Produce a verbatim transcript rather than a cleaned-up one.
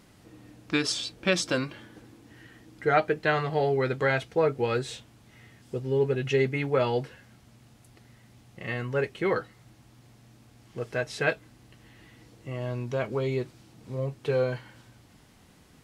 this piston, drop it down the hole where the brass plug was with a little bit of J B weld, and let it cure. Let that set, and that way it won't uh,